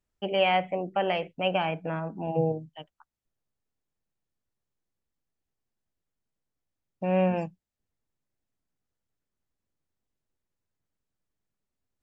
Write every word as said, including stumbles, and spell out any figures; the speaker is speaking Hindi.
लिए यार, सिंपल है, इसमें क्या है इतना मुंह लगा। हम्म।